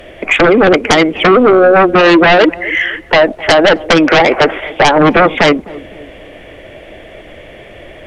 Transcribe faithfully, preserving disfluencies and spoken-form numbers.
actually, when it came through. We were all very worried, but uh, that's been great. That's, uh, we've also